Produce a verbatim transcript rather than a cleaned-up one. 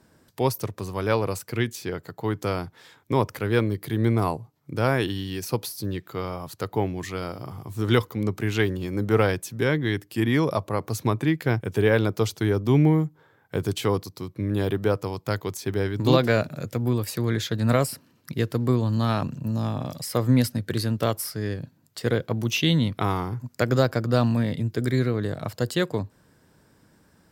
Постер позволял раскрыть какой-то, ну, откровенный криминал, да, и собственник э, в таком уже, в легком напряжении набирает тебя, говорит: Кирилл, а про, посмотри-ка, это реально то, что я думаю, это что, тут, тут у меня ребята вот так вот себя ведут. Благо, это было всего лишь один раз, и это было на, на совместной презентации-обучении, а. Тогда, когда мы интегрировали автотеку,